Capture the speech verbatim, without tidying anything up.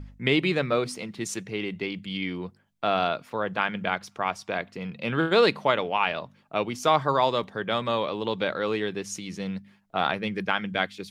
maybe the most anticipated debut uh, for a Diamondbacks prospect in, in really quite a while. Uh, we saw Geraldo Perdomo a little bit earlier this season. Uh, I think the Diamondbacks just